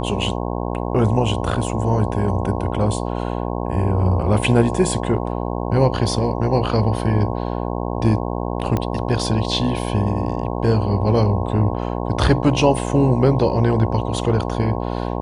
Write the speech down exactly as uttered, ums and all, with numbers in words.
Genre, j'ai- honnêtement, j'ai très souvent été en tête de classe. Et euh, la finalité, c'est que même après ça, même après avoir fait des trucs hyper sélectifs et hyper, euh, voilà, que, que très peu de gens font, même dans- en ayant des parcours scolaires très,